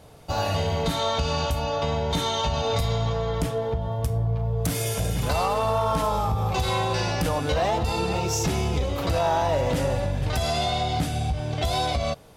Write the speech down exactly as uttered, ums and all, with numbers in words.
Don't let me see you crying.